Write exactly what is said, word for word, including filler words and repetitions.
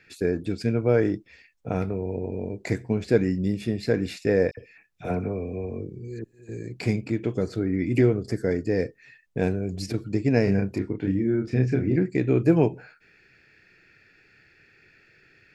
して、女性の場合、あの、結婚したり妊娠したりして、あの、研究とかそういう医療の世界で、あの、持続できないなんていうことを言う先生もいるけど、でも、